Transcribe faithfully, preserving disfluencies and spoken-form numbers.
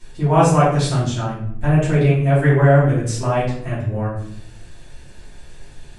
He was like the sunshine, penetrating everywhere with its light and warmth.